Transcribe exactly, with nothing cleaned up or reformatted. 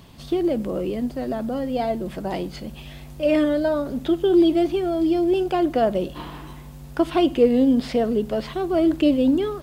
Cieleboy, entre la Boria e lo Fraise. E allora tutti li vedevo, io in calcare. Che fai che un se li passava, il che veniva,